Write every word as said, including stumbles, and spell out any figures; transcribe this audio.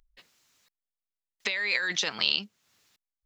very urgently.